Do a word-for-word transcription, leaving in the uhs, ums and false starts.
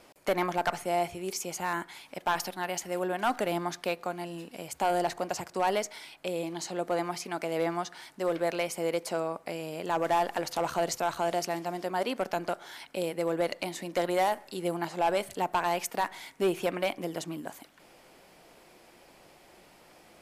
tenemos la capacidad de decidir si esa paga extraordinaria se devuelve o no. Creemos que con el estado de las cuentas actuales eh, no solo podemos, sino que debemos devolverle ese derecho eh, laboral a los trabajadores y trabajadoras del Ayuntamiento de Madrid, por tanto, eh, devolver en su integridad y de una sola vez la paga extra de diciembre del dos mil doce.